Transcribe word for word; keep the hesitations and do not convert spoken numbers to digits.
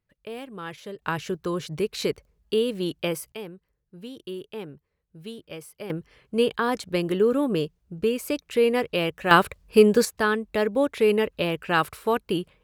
air marshal Ashutosh Dixit, A V S M, V A M, V S M ने आज बेंगलुरु में basic trainer aircraft Hindustan turbo trainer aircraft forty